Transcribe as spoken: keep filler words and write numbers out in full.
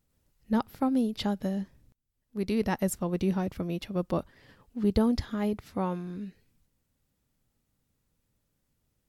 not from each other. We do that as well. We do hide from each other, but we don't hide from